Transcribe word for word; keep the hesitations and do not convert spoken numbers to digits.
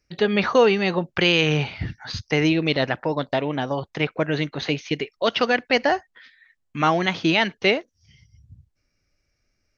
Entonces mi hobby me compré, no sé, te digo, mira, las puedo contar una, dos, tres, cuatro, cinco, seis, siete, ocho carpetas, más una gigante.